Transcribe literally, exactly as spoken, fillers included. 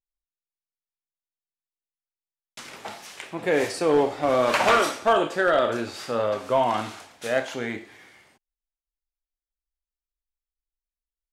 Okay, so uh, part, of, part of the tear out is uh, gone. They actually